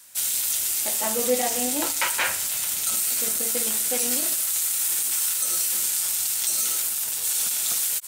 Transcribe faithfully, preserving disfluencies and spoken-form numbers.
पत्ता गोभी डालेंगे, अच्छे से मिक्स करेंगे।